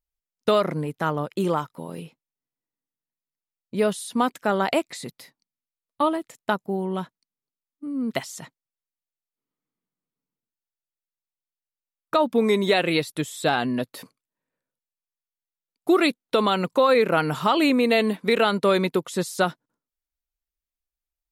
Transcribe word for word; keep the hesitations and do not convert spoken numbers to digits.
Tornitalo ilakoi. Jos matkalla eksyt, olet takuulla mm, tässä. Kaupungin järjestyssäännöt. Kurittoman koiran haliminen virantoimituksessa